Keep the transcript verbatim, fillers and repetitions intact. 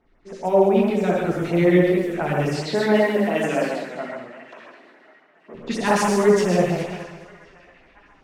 All week as I've prepared uh, this sermon, as I just ask the Lord to